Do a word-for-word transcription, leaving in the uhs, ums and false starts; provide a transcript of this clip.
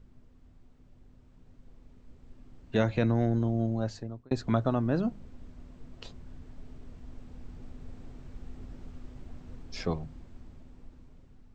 Pior que eu não, não, essa eu não conheço. Como é que é o nome mesmo? Show.